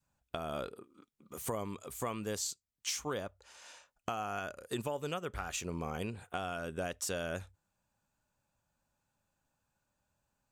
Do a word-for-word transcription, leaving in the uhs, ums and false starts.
uh, from from this trip uh, involved another passion of mine uh, that uh,